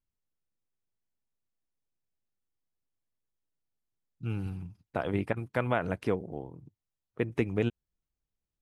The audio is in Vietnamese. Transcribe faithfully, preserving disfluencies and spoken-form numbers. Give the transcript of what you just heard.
Ừ, tại vì căn căn bản là kiểu bên tình bên